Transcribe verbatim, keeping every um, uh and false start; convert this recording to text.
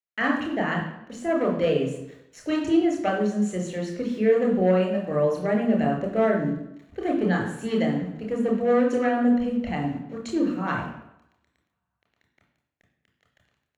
After that, for several days, Squinty and his brothers and sisters could hear the boy and the girls running about the garden, but they could not see them because the boards around the pig pen were too high.